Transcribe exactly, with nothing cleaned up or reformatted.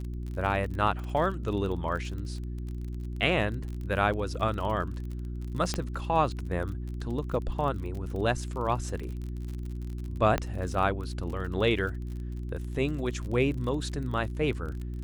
that I had not harmed the little Martians, and that I was unarmed, must have caused them to look upon me with less ferocity. But, as I was to learn later, the thing which weighed most in my favor